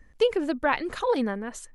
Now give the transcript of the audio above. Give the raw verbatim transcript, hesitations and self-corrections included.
Think of the brat and Colleen on us.